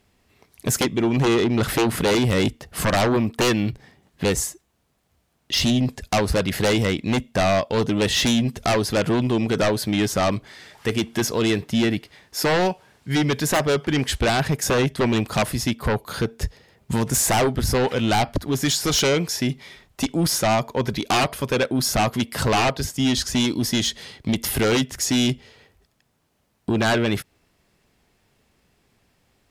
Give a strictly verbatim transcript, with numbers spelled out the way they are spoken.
Es gibt mir unheimlich viel Freiheit, vor allem dann, wenn es scheint, als wäre die Freiheit nicht da, oder wenn es scheint, als wäre rundum alles mühsam, dann gibt es Orientierung. So, wie mir das eben jemand im Gespräch hat gesagt, wo wir im Kaffee sind gehockt, wo das selber so erlebt. Und es war so schön gewesen, die Aussage, oder die Art von dieser Aussage, wie klar das die war, und sie war mit Freude gewesen. Und dann, wenn ich